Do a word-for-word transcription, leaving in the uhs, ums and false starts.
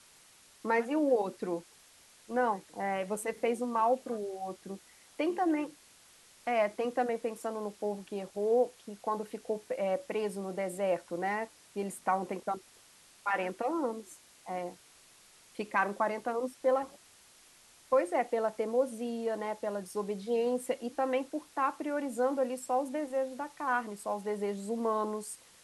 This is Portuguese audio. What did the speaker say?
Mas e o outro? Não, é, você fez o mal para o outro. Tem também, é, tem também pensando no povo que errou, que quando ficou é, preso no deserto, né? Que eles estavam tentando quarenta anos. É, ficaram quarenta anos pela, pois é, pela teimosia, né? Pela desobediência e também por estar priorizando ali só os desejos da carne, só os desejos humanos.